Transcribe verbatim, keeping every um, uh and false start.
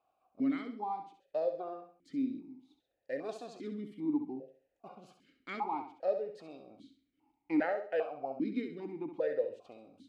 When I watch other teams, and this is irrefutable, I watch other teams, and, our, and when we get ready to play those teams,